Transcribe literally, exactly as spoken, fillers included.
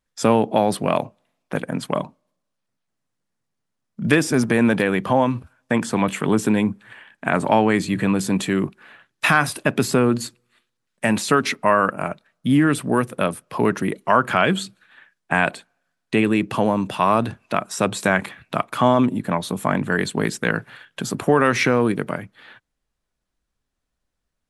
So all's well that ends well. This has been the Daily Poem. Thanks so much for listening. As always, you can listen to past episodes and search our uh, year's worth of poetry archives at daily poem pod dot substack dot com. You can also find various ways there to support our show, either by